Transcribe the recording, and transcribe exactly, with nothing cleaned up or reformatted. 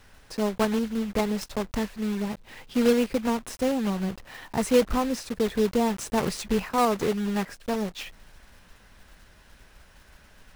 till one evening Dennis told Tephany that he really could not stay a moment, as he had promised to go to a dance that was to be held in the next village.